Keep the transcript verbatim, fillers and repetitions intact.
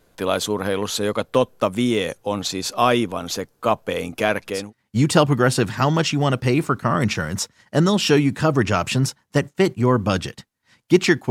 ammattilaisurheilussa, joka totta vie, on siis aivan se kapein kärkein. You tell Progressive how much you want to pay for car insurance, and they'll show you coverage options that fit your budget. Get your